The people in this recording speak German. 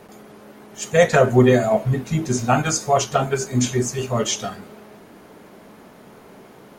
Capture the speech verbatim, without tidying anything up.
Später wurde er auch Mitglied des Landesvorstandes in Schleswig-Holstein.